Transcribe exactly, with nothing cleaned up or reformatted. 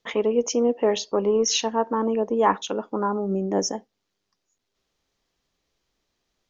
ذخیره تیم پرسپولیس چقدر منو یاد یخچال خونمون میندازه.